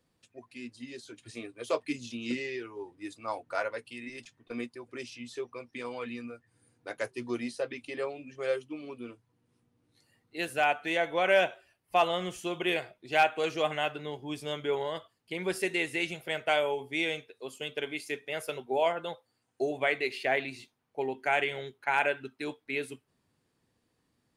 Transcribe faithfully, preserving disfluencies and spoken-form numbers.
porque disso, tipo assim, não é só porque de dinheiro, isso, não. O cara vai querer, tipo, também ter o prestígio de ser o campeão ali na, na categoria e saber que ele é um dos melhores do mundo, né? Exato. E agora, falando sobre já a tua jornada no Who's Number One, quem você deseja enfrentar? Ao ouvir a sua entrevista, você pensa no Gordon ou vai deixar eles colocarem um cara do teu peso?